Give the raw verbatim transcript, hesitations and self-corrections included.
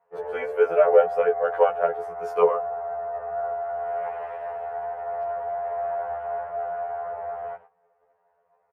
Please visit our website or contact us at the store.